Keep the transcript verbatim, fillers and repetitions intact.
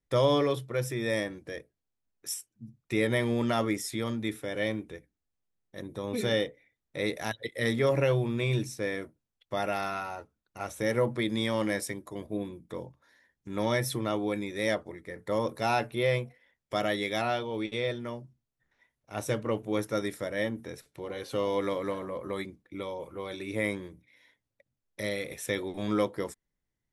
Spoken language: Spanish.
Todos los presidentes s- tienen una visión diferente. Sí, Entonces, eh, a- ellos reunirse para hacer opiniones en conjunto no es una buena idea porque todo, cada quien para llegar al gobierno hace propuestas diferentes. Por eso lo, lo, lo, lo, in- lo- lo eligen eh, según lo que ofrecen.